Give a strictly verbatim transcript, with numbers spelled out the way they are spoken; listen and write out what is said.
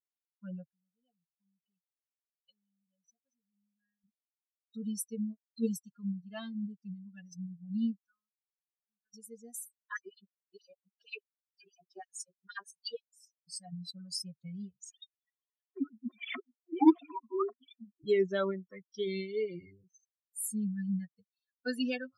Bueno, que digamos, como que eh, Grecia pues es un lugar turístico, turístico muy grande, tiene lugares muy bonitos, entonces ellas ahí dijeron que querían quedarse más días, o sea, no solo siete días. ¿Y esa vuelta qué es? Sí, imagínate. Pues dijeron